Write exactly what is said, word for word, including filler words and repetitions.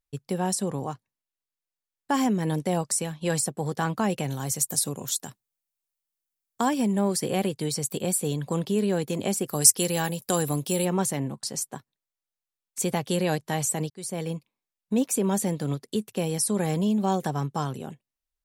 liittyvää surua. Vähemmän on teoksia, joissa puhutaan kaikenlaisesta surusta. Aihe nousi erityisesti esiin, kun kirjoitin esikoiskirjaani Toivon kirja masennuksesta. Sitä kirjoittaessani kyselin, miksi masentunut itkee ja suree niin valtavan paljon.